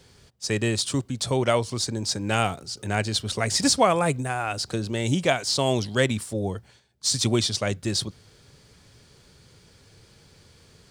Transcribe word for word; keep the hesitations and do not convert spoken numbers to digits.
say this. Truth be told, I was listening to Nas, and I just was like, see, this is why I like Nas, because, man, he got songs ready for situations like this with